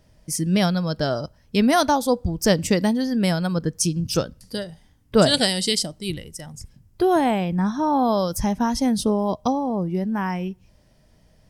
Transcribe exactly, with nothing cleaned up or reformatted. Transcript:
其实没有那么的，也没有到说不正确，但就是没有那么的精准。对对，就是可能有些小地雷这样子。对，然后才发现说哦，原来